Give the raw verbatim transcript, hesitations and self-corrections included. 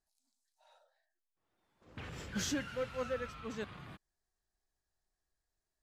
Shit, what was that explosion?